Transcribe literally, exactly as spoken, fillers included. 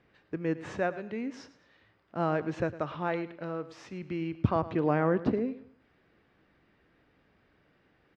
the mid seventies. Uh, it was at the height of C B popularity.